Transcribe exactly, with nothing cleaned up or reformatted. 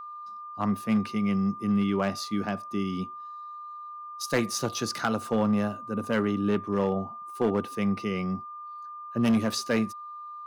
I'm thinking in, in the U S you have the states such as California that are very liberal, forward-thinking, and then you have states